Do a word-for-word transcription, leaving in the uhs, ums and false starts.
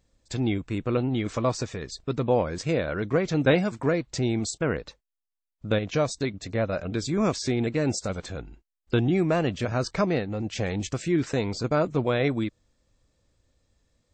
to new people and new philosophies, but the boys here are great and they have great team spirit. They just dig together, and as you have seen against Everton, the new manager has come in and changed a few things about the way we